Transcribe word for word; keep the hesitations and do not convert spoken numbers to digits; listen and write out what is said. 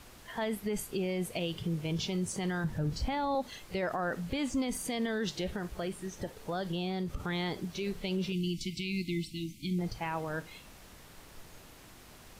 Because this is a convention center hotel, there are business centers, different places to plug in, print, do things you need to do. There's those in the tower.